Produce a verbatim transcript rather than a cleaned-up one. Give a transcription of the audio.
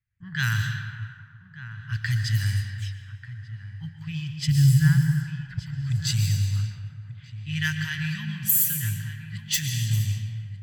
ngaha akagira ati ukwiyiciriza kugerwa irakariyo musore icuriro